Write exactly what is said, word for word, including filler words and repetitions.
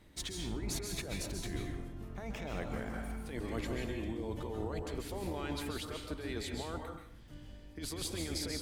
Research Institute. Hank Hanegraaff. Thank you very much, Randy. We'll go right to the phone lines. First up today is Mark. He's listening in Saint